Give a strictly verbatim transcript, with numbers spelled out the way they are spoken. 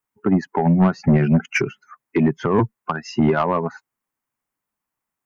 преисполнилось нежных чувств, и лицо просияло восторгом.